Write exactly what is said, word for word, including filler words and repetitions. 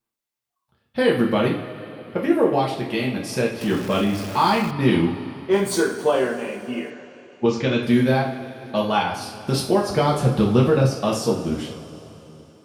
Hey, everybody. Have you ever watched a game and said to your buddies, I knew Insert player name here. was going to do that? Alas, the sports gods have delivered us a solution.